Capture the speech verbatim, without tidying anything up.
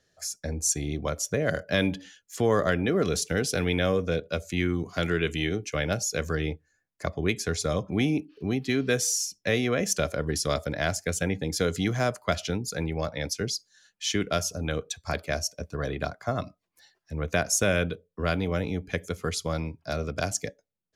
and see what's there. And for our newer listeners, and we know that a few hundred of you join us every couple weeks or so, we we do this A U A stuff every so often. Ask us anything. So if you have questions and you want answers, shoot us a note to podcast at the ready dot com. And with that said, Rodney, why don't you pick the first one out of the basket?